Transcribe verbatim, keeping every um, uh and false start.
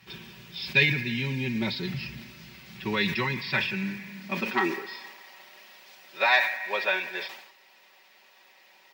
State of the Union message to a joint session of the Congress. That was an